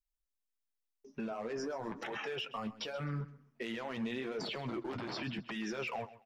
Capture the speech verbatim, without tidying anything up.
La réserve protège un kham ayant une élévation de au-dessus du paysage environnant.